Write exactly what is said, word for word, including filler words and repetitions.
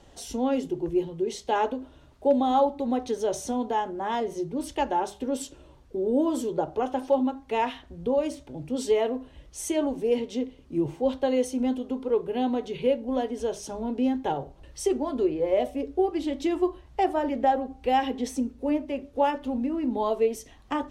ações do governo do estado, como a automatização da análise dos cadastros, o uso da plataforma C A R dois ponto zero, selo verde e o fortalecimento do programa de regularização ambiental. Segundo o I E F, o objetivo é validar o C A R de cinquenta e quatro mil imóveis até